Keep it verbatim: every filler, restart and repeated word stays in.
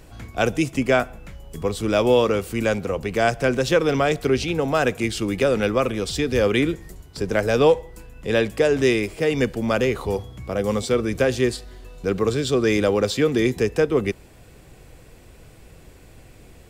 artística y por su labor filantrópica. Hasta el taller del maestro Gino Márquez, ubicado en el barrio siete de abril, se trasladó el alcalde Jaime Pumarejo para conocer detalles del proceso de elaboración de esta estatua que